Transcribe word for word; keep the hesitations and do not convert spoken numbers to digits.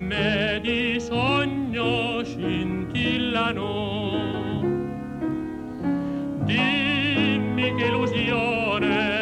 Me di sogno scintillano, dimmi che illusione